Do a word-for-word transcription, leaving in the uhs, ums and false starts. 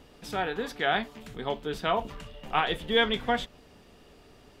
Side of this guy. We hope this helped. Uh, if you do have any questions,